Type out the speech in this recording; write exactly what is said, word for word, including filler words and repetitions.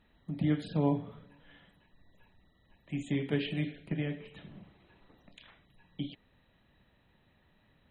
Und ich habe so diese Überschrift gekriegt: Ich